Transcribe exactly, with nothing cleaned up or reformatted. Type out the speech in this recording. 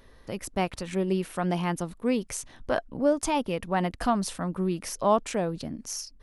expected relief from the hands of Greeks, but will take it when it comes from Greeks or Trojans.